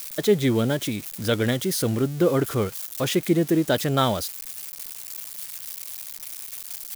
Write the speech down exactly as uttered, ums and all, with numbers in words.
ताचे जिवनाची, जगण्याची समृध्द अडखळ, अशें कितें तरी ताचें नांव आसा.